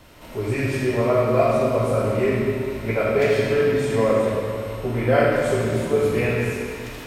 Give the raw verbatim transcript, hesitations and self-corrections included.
Così diceva lá no lato passarinheiro, e na peste perniciosa, humilhar-te sobre suas vendas,